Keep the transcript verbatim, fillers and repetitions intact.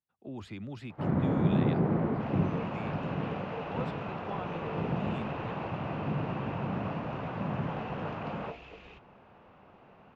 uusia musiikkityylejä. Olisiko nyt vaan niin?